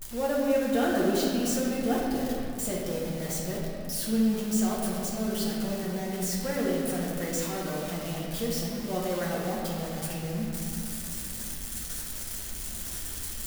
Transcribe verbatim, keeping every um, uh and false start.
What have we ever done that we should be so neglected? Said David Nesbitt, swinging himself from his motorcycle and landing squarely in front of Grace Harlow and Anne Pearson while they were out walking one afternoon.